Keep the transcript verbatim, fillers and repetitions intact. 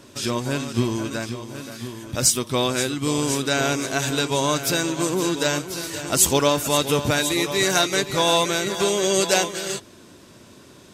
جاهل بودن، پست و کاهل بودن، اهل باطل بودن، از خرافات و پلیدی همه کامل بودن.